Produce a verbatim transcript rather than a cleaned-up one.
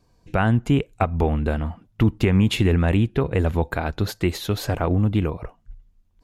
partecipanti abbondano, tutti amici del marito e l'avvocato stesso sarà uno di loro.